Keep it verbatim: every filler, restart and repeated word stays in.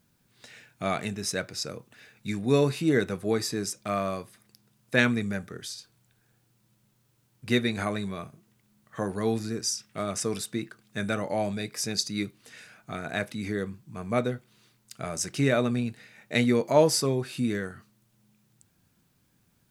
uh, in this episode. You will hear the voices of family members giving Halima her roses, uh, so to speak, and that'll all make sense to you uh, after you hear my mother, uh, Zakia El-Amin, and you'll also hear